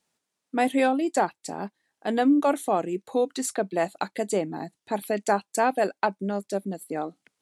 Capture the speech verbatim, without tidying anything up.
Mae rheoli data yn ymgorffori pob disgyblaeth academaidd, parthed data fel adnodd defnyddiol.